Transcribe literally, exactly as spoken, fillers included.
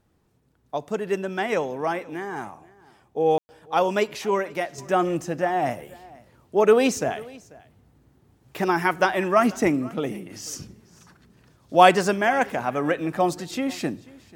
I'll put it in the mail right now. Or I will make sure it gets done today. What do we say? Can I have that in writing, please? Why does America have a written constitution?